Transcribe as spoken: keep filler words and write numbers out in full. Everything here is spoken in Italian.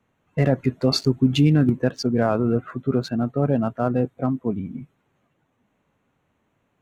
Era piuttosto cugino di terzo grado del futuro senatore Natale Prampolini.